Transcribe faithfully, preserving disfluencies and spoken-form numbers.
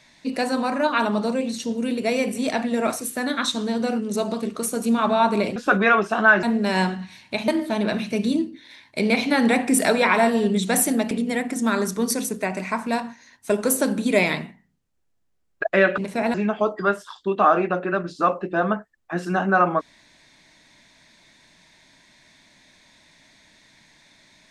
كذا مرة على مدار الشهور اللي جاية دي قبل رأس السنة عشان نقدر نظبط القصة دي مع بعض، لأن قصه كبيره بس احنا عايزين. احنا فهنبقى محتاجين ان احنا نركز قوي على ال- مش بس المكانين، نركز مع السبونسرز بتاعت الحفلة. فالقصة كبيرة يعني. هي القصة ان فعلا عايزين نحط بس خطوط عريضه كده بالظبط، فاهمه؟ بحيث ان احنا لما